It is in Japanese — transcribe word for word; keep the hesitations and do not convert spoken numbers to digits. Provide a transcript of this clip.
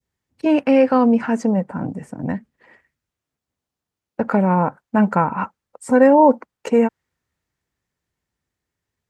近映画を見始めたんですよね。だから、なんか、あ、それを契約